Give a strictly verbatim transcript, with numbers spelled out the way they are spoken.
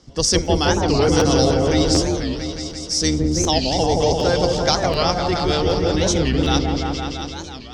Das sind Momente, wo wir Lobpreisen. Das sind Sachen, die Gott einfach gegenwärtig werden ist in meinem Leben.